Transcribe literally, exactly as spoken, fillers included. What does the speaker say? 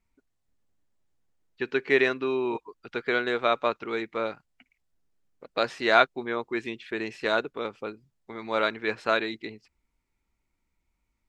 Que eu tô querendo. Eu tô querendo levar a patroa aí pra, pra passear, comer uma coisinha diferenciada pra fazer, comemorar o aniversário aí que a gente.